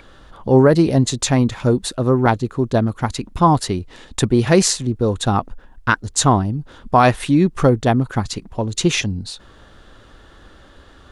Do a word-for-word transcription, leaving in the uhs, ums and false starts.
already entertained hopes of a radical Democratic Party to be hastily built up, at the time, by a few pro-democratic politicians.